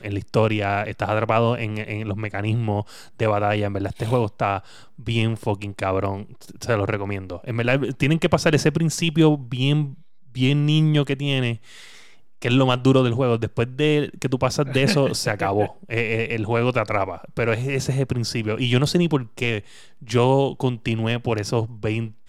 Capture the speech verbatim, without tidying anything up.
en la historia, estás atrapado en, en los mecanismos de batalla. En verdad, este juego está bien fucking cabrón. Se los recomiendo. En verdad, tienen que pasar ese principio bien, bien niño que tiene, que es lo más duro del juego. Después de que tú pasas de eso, se acabó. eh, el juego te atrapa. Pero ese es el principio. Y yo no sé ni por qué yo continué por esos veinte,